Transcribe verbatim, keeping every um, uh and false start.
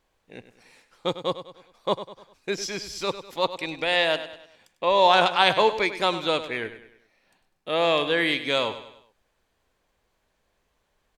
This is so fucking bad. Oh, I, I hope it comes up here. Oh, there you go.